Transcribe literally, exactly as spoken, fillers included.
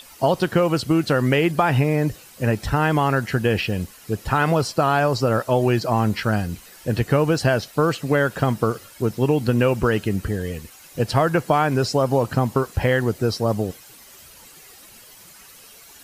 Alta-Covas boots are made by hand in a time-honored tradition with timeless styles that are always on trend. And Tecovas has first wear comfort with little to no break-in period. It's hard to find this level of comfort paired with this level.